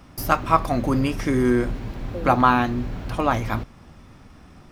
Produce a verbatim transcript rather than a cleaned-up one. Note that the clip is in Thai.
สักพักของคุณนี่คือประมาณเท่าไหร่ครับ